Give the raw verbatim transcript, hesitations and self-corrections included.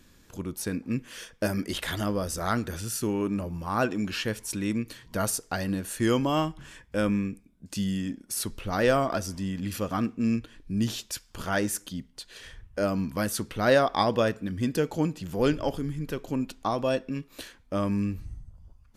Produzenten. Ähm, ich kann aber sagen, das ist so normal im Geschäftsleben, dass eine Firma ähm, die Supplier, also die Lieferanten, nicht preisgibt. Ähm, weil Supplier arbeiten im Hintergrund, die wollen auch im Hintergrund arbeiten. Ähm,